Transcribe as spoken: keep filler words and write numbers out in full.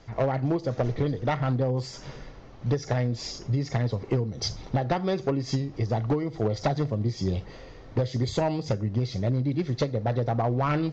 or at most a polyclinic that handles this kinds, these kinds of ailments. Now, government's policy is that going forward, starting from this year, there should be some segregation. And indeed, if you check the budget, about one